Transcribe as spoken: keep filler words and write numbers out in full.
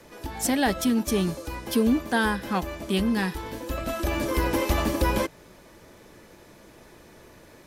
sẽ là chương trình Chúng ta học tiếng Nga.